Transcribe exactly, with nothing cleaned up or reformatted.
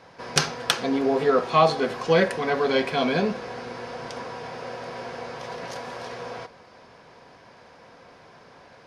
and you will hear a positive click whenever they come in.